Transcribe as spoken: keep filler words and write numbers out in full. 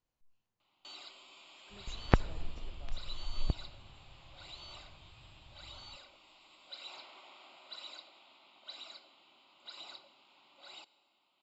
Включи исполнителя баста.